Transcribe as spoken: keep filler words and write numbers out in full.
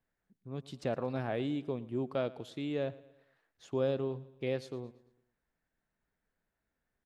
Unos chicharrones ahí con yuca cocida, suero, queso.